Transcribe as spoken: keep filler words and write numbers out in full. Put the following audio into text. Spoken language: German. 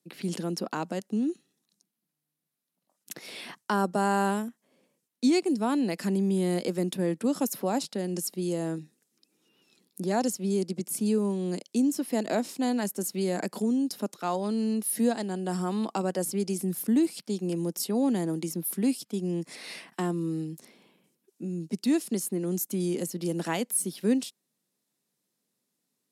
viel dran zu arbeiten. Aber irgendwann kann ich mir eventuell durchaus vorstellen, dass wir, ja, dass wir die Beziehung insofern öffnen, als dass wir ein Grundvertrauen füreinander haben, aber dass wir diesen flüchtigen Emotionen und diesen flüchtigen ähm, Bedürfnissen in uns, die, also die ein Reiz sich wünscht,